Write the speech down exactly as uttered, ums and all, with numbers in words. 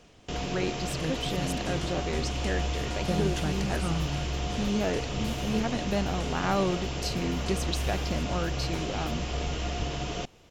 great description of Javert's character. Like he, he, has, he had, we haven't been allowed to disrespect him or to um,